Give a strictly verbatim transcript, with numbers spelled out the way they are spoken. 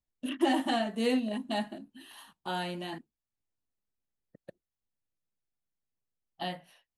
Değil mi? Aynen. Evet.